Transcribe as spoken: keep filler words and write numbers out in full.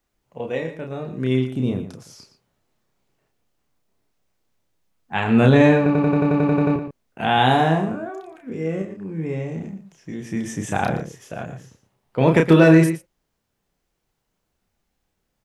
O de, perdón, mil quinientos. Ándale. Ah, muy bien, muy bien. Sí, sí, sí sabes, sí sabes. ¿Cómo que tú la diste?